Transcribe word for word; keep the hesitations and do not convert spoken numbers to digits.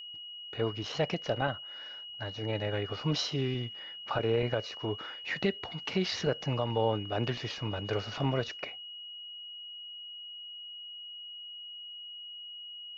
배우기 시작했잖아. 나중에 내가 이거 솜씨 발휘해가지고 휴대폰 케이스 같은 거 한번 만들 수 있으면 만들어서 선물해줄게.